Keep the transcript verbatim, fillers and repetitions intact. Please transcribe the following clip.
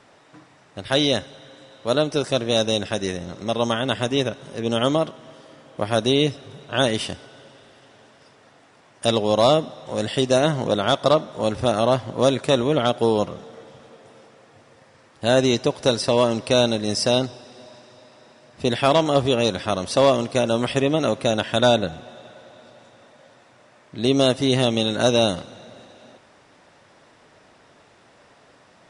الحية ولم تذكر في هذين الحديثين. مر معنا حديث ابن عمر وحديث عائشة. الغراب والحدأة والعقرب والفأرة والكلب العقور هذه تقتل سواء كان الإنسان في الحرم أو في غير الحرم، سواء كان محرما أو كان حلالا، لما فيها من الأذى.